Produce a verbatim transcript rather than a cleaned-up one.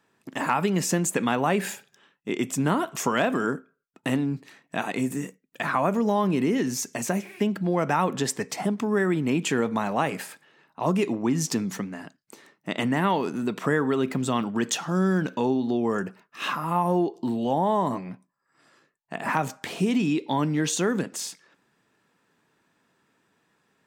having a sense that my life, it's not forever. And uh, it, however long it is, as I think more about just the temporary nature of my life, I'll get wisdom from that. And now the prayer really comes on, return, O Lord, how long? Have pity on your servants.